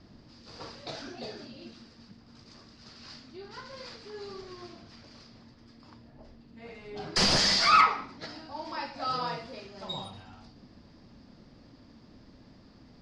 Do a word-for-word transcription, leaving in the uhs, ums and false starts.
Haley, do you happen to... Hey. Oh my God, Caitlin. Come on now.